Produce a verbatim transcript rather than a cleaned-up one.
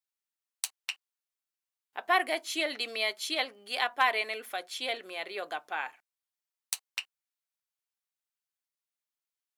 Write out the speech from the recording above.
Apar gachiel di mia achiel gi apar en eluf achiel mia ariyo gapar.